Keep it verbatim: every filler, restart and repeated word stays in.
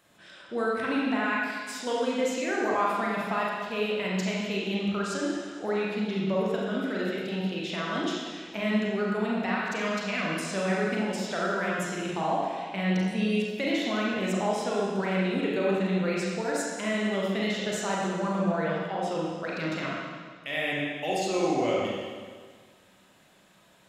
We're coming back slowly this year. We're offering a five K and ten K in person, or you can do both of them for the fifteen K challenge. And we're going back downtown, so everything will start around City Hall. And the finish line is also brand new to go with the new race course, and we'll finish beside the War Memorial, also right downtown. And also, uh,